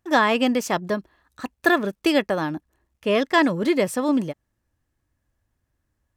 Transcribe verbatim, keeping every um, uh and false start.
ഗായകൻറെ ശബ്ദം അത്ര വൃത്തികെട്ടതാണ്, കേൾക്കാൻ ഒരു രസവുമില്ല.